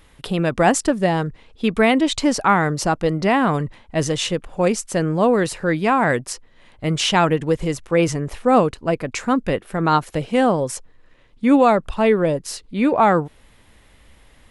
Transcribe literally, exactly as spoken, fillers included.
came abreast of them, he brandished his arms up and down as a ship hoists and lowers her yards, and shouted with his brazen throat like a trumpet from off the hills, "You are pirates! You are